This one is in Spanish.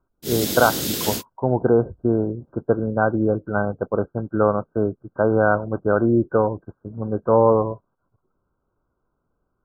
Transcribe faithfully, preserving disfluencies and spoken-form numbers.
eh, drástico, ¿cómo crees que, que terminaría el planeta? Por ejemplo, no sé, que caiga un meteorito, que se inunde todo.